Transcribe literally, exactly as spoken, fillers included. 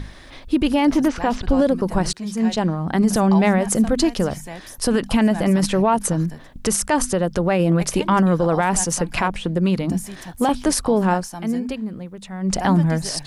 He began to discuss political questions in general and his own merits in particular, so that Kenneth and Mister Watson, disgusted at the way in which the Honorable Erastus had captured the meeting, left the schoolhouse and indignantly returned to Elmhurst.